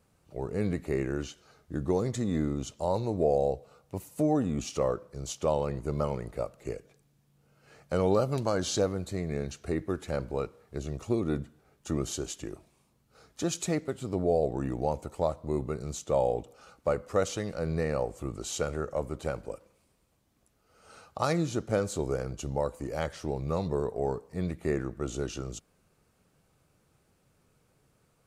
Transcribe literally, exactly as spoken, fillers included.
or indicators you're going to use on the wall before you start installing the mounting cup kit. An eleven by seventeen inch paper template is included to assist you. Just tape it to the wall where you want the clock movement installed by pressing a nail through the center of the template. I use a pencil then to mark the actual number or indicator positions.